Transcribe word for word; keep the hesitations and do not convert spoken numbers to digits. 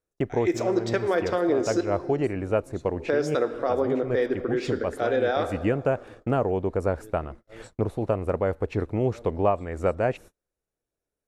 И профильного министерства, а также о ходе реализации поручений, озвученных в текущем послании президента народу Казахстана. Нурсултан Назарбаев подчеркнул, что главной задачей